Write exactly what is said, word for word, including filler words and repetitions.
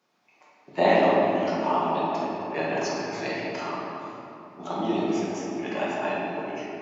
Wähler und ihre Parlamente werden als unfähig betrachtet, und Familienbesitz wird als Eigentum anerkannt.